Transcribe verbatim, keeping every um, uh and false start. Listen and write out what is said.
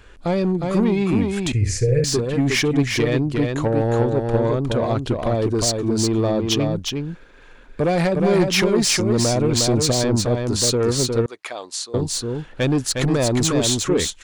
I am I grieved, he said, that you should again be called upon to occupy this gloomy lodging. But I had no choice in the matter, since I am but the servant of the council, and its commands were strict.